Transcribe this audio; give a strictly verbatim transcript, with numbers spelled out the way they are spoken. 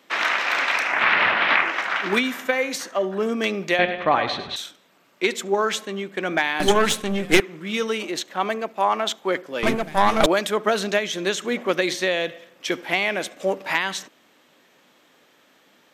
We face a looming debt crisis. It's worse than you can imagine. Worse than you can. It really is coming upon us quickly. Upon us. I went to a presentation this week where they said Japan has passed